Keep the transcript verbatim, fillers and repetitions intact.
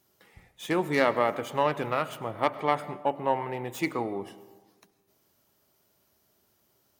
Sylvia waard de sneintenachts mei hartklachten opnommen yn it sikehûs.